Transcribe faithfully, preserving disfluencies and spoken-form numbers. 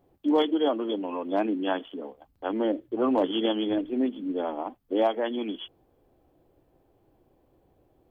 ဒီဝိုင်းတို့ရလို့ရမှာတော့လမ်းတွေအများကြီးရှိတော့ဒါပေမဲ့ကျွန်တော်တို့ကရေနံမြေကန်ချင်းချင်းကြည့်ကြတာဘယ်အကန်းညွှန်းနေ